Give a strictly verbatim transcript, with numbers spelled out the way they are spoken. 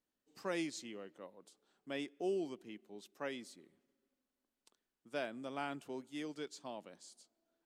praise you, O God. May all the peoples praise you. Then the land will yield its harvest,